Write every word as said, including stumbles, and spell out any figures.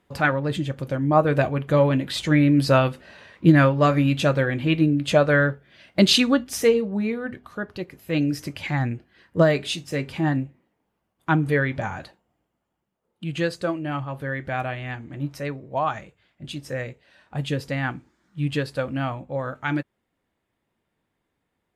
relationship with their mother that would go in extremes of, you know, loving each other and hating each other. And she would say weird, cryptic things to Ken. Like, she'd say, Ken, I'm very bad. You just don't know how very bad I am. And he'd say, why? And she'd say, I just am. You just don't know. Or I'm a